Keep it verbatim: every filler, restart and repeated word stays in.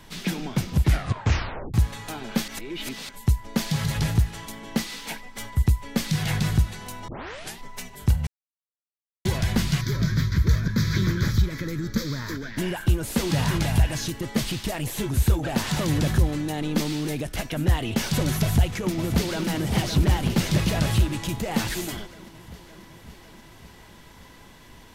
Come on. Ah, there she goes.未来の空探してた光すぐそばほらこんなにも胸が高まりそうさ最高のドラマの始まりだから響き出す